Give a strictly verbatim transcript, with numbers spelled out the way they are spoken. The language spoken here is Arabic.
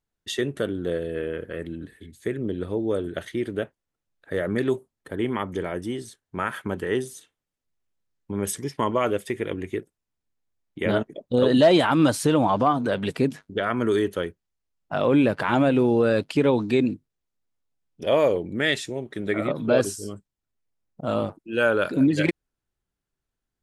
مش انت ال- ال- الفيلم اللي هو الاخير ده هيعمله كريم عبد العزيز مع احمد عز؟ ما مثلوش مع بعض افتكر قبل كده يعني. لا آه، طب لا يا عم، مثلوا مع بعض قبل كده. ده عملوا ايه طيب؟ اقول لك عملوا آه، كيرة والجن. اه ماشي، ممكن ده جديد آه، خالص. بس اه لا لا مش جديد.